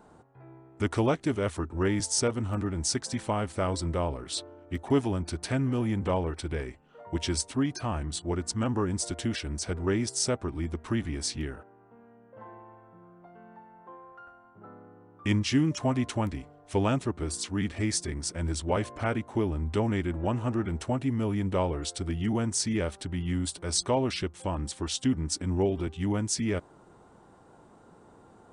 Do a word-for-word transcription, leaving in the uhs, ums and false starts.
The collective effort raised seven hundred sixty-five thousand dollars, equivalent to ten million dollars today, which is three times what its member institutions had raised separately the previous year. In June twenty twenty, philanthropists Reed Hastings and his wife Patty Quillen donated one hundred twenty million dollars to the U N C F to be used as scholarship funds for students enrolled at U N C F.